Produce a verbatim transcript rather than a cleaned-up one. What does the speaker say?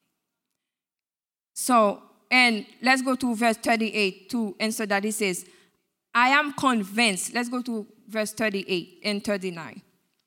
So, and let's go to verse thirty-eight to answer that. It says, I am convinced. Let's go to verse thirty-eight and thirty-nine.